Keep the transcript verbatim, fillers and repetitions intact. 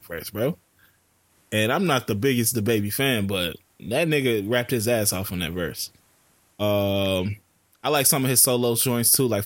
first, bro. And I'm not the biggest DaBaby fan, but that nigga rapped his ass off on that verse. Um, I like some of his solo joints too, like